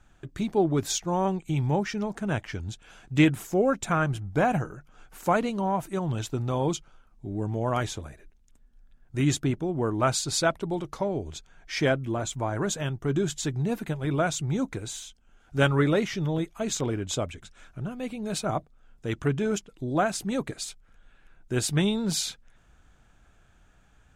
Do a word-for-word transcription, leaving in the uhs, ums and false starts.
People with strong emotional connections did four times better fighting off illness than those who were more isolated. These people were less susceptible to colds, shed less virus, and produced significantly less mucus than relationally isolated subjects. I'm not making this up. They produced less mucus. This means